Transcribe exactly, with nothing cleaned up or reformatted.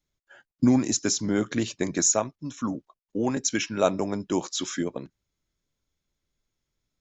Nun ist es möglich, den gesamten Flug ohne Zwischenlandungen durchzuführen.